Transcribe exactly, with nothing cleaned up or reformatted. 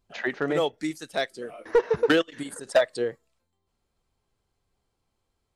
Treat for me? No, beef detector. Really beef detector.